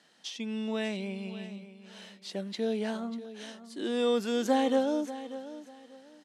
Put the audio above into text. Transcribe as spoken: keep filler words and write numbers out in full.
欣慰，像这样自由自在的